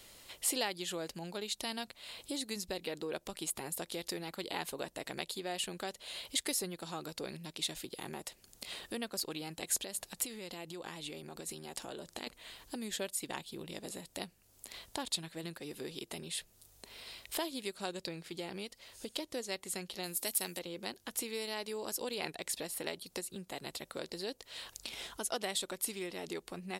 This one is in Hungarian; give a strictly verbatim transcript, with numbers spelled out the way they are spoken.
Szilágyi Zsolt mongolistának és Günzberger Dóra pakisztán szakértőnek, hogy elfogadták a meghívásunkat, és köszönjük a hallgatóinknak is a figyelmet. Önök az Orient Express-t, a Civil Rádió ázsiai magazinját hallották, a műsort Szivák Júlia vezette. Tartsanak velünk a jövő héten is! Felhívjuk hallgatóink figyelmét, hogy kétezer-tizenkilenc. decemberében a Civil Rádió az Orient Express-szel együtt az internetre költözött. Az adások a civilradio pont net